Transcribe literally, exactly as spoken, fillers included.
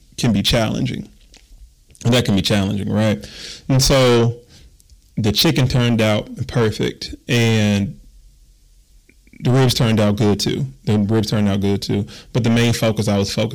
can be challenging. And that can be challenging, right? And so the chicken turned out perfect, and the ribs turned out good too. The ribs turned out good too. But the main focus I was focused